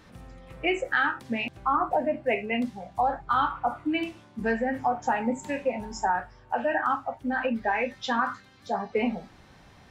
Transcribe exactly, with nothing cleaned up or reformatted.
इस ऐप में आप अगर प्रेग्नेंट हैं और आप अपने वजन और ट्राइमेस्टर के अनुसार अगर आप अपना एक डाइट चार्ट चाहते हैं